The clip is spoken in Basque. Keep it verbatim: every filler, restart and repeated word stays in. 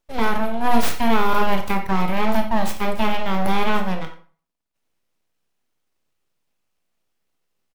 Larrungo eskara da bertako herrialdeko euskaltearen aldaera dela.